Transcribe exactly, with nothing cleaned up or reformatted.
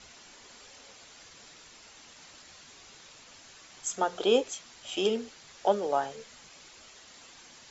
смотреть фильм онлайн